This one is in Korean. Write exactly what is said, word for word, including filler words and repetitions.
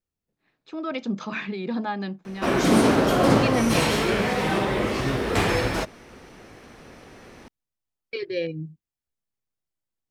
충돌이 좀 덜 일어나는 분야로 바뀌는 네네.